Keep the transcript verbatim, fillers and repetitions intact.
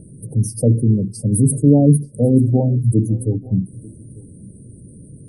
constructing a transistorized, error-born digital computer.